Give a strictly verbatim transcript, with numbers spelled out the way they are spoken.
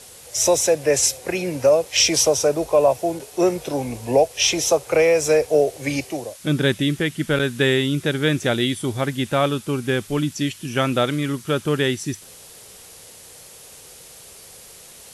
să se desprindă și să se ducă la fund într-un bloc și să creeze o viitură. Între timp, echipele de intervenție ale I S U Harghita, alături de polițiști, jandarmi, lucrători ai sistemului,